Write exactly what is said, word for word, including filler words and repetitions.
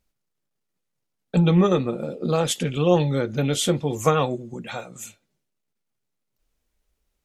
And the murmur lasted longer than a simple vow would have.